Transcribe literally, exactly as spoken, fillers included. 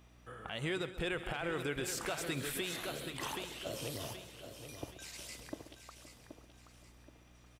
I hear the pitter-patter of their disgusting feet.